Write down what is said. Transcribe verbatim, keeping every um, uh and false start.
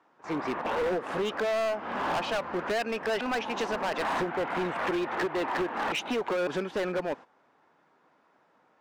Simțit o frică așa puternică și nu mai știi ce să faci. Sunt instruit cât de cât, știu că să nu stai lângă mob.